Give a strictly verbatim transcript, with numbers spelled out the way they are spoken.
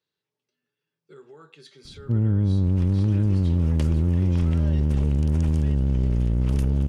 Their work as conservators included the preservation